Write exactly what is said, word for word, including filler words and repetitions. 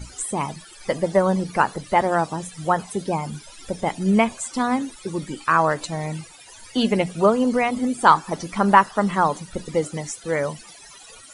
said that the villain had got the better of us once again, but that next time it would be our turn, even if William Brand himself had to come back from hell to put the business through.